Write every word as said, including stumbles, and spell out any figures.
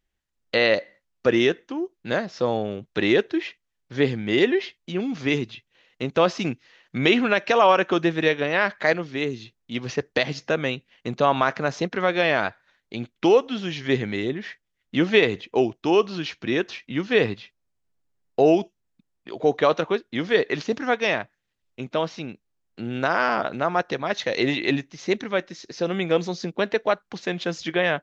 É preto, né? São pretos, vermelhos e um verde. Então, assim, mesmo naquela hora que eu deveria ganhar, cai no verde. E você perde também. Então a máquina sempre vai ganhar em todos os vermelhos e o verde. Ou todos os pretos e o verde. Ou qualquer outra coisa e o verde. Ele sempre vai ganhar. Então, assim, na, na matemática, ele, ele sempre vai ter, se eu não me engano, são cinquenta e quatro por cento de chance de ganhar.